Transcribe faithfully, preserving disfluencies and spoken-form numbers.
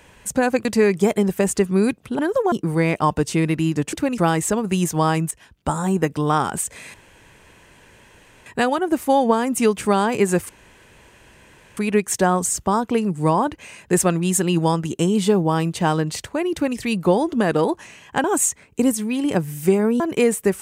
It's perfect to get in the festive mood. Another one rare opportunity to try some of these wines by the glass. Now, one of the four wines you'll try is a Friedrichsthal Sparkling Rod. This one recently won the Asia Wine Challenge twenty twenty-three Gold Medal. And us, it is really a very... One is the